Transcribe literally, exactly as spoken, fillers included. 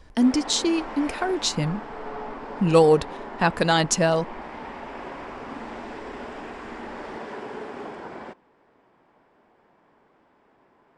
And did she encourage him? Lord, how can I tell?